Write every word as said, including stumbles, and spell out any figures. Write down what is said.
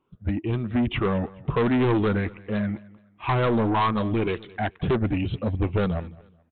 the in vitro proteolytic and hyaluronylytic activities of the venom.